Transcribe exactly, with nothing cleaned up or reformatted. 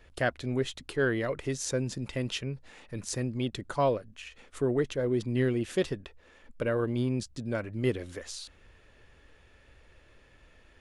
Captain wished to carry out his son's intention and send me to college, for which I was nearly fitted, but our means did not admit of this.